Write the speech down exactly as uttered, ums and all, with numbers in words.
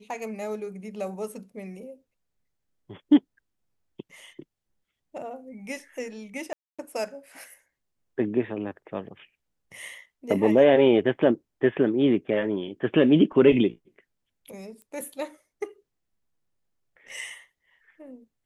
حاجة من أول وجديد لو باظت مني. آه، الجيش الجيش هتصرف. الجيش اللي هتتصرف. دي طب والله حقيقة. يعني تسلم تسلم ايدك، يعني تسلم ايدك ورجلك. ماشي، تسلم.